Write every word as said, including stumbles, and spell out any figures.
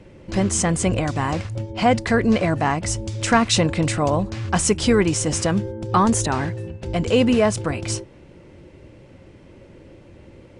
sensing airbag, head curtain airbags, traction control, a security system, OnStar, and A B S brakes.